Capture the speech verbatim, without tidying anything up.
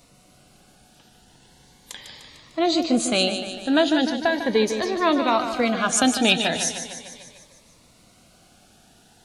And as you can see, the measurement of both of these is around about three and a half centimetres.